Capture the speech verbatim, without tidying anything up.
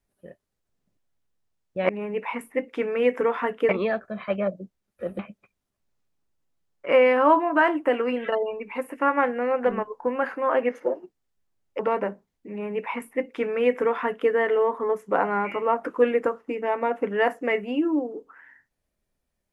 يعني يعني بحس بكمية راحة كده. ايه اكتر حاجة بتضحك؟ إيه هو بقى التلوين ده، يعني بحس فاهمة ان انا لما بكون مخنوقة جدا الموضوع ده، يعني بحس بكمية راحة كده، اللي هو خلاص بقى انا طلعت كل طاقتي فاهمة في الرسمة دي